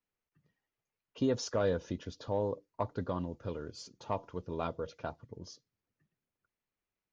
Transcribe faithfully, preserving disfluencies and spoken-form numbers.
Kievskaya features tall octagonal pillars topped with elaborate capitals.